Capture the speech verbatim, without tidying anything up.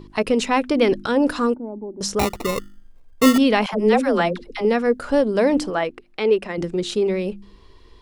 I contracted an unconquerable dislike of it. Indeed, I had never liked and never could learn to like any kind of machinery.